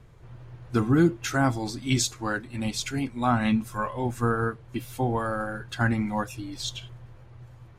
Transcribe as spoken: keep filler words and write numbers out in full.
The route travels eastward in a straight line for over before turning northeast.